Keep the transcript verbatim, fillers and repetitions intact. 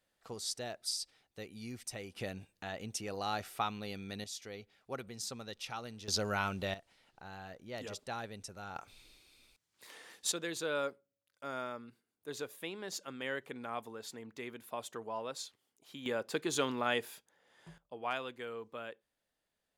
steps that you've taken uh, into your life, family, and ministry. What have been some of the challenges around it? Uh, yeah, yep. Just dive into that. So there's a um, there's a famous American novelist named David Foster Wallace. He uh, took his own life a while ago, but